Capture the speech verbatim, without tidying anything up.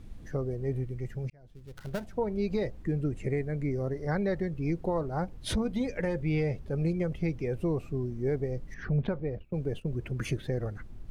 초베 내두들이 총시하서 이제 간단 초니게 균주 제례는 게 여러 안내된 뒤고라 사우디 아라비아 점링염 태계소 수 여배 흉tab에 송배 송구 통비식 세로나